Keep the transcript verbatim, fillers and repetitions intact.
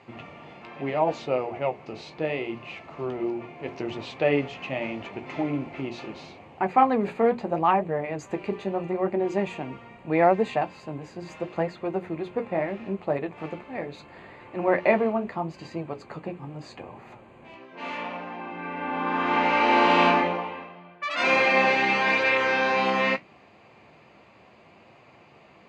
We also help the stage crew if there's a stage change between pieces. I fondly refer to the library as the kitchen of the organization. We are the chefs, and this is the place where the food is prepared and plated for the players, and where everyone comes to see what's cooking on the stove.